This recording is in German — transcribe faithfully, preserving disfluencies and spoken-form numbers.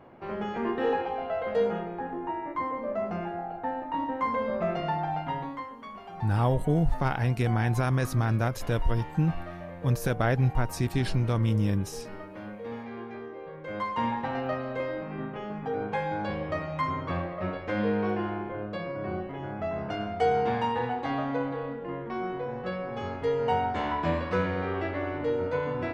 Nauru war ein gemeinsames Mandat der Briten und der beiden pazifischen Dominions.